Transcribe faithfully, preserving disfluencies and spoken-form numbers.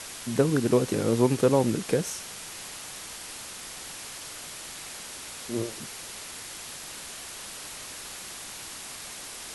الدوري دلوقتي اظن طلعوا من الكاس.